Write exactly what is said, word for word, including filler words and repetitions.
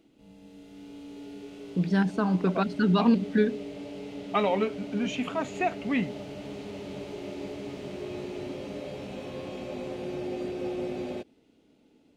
Ou bien ça, on peut pas le savoir non plus? Alors le le chiffrage, certes, oui.